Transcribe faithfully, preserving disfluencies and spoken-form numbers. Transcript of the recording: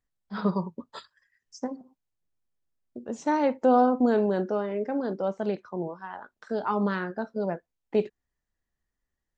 ใช่ ใช่ตัวเหมือนเหมือนตัวนั้นก็เหมือนตัวสลิดของหนูค่ะคือเอามาก็คือแบบติด